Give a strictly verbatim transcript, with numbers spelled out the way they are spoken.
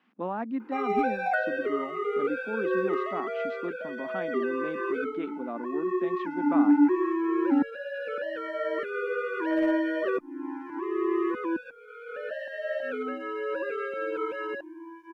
"Well, I get down here," said the girl, and before his wheel stopped, she slid from behind him and made for the gate without a word of thanks or goodbye.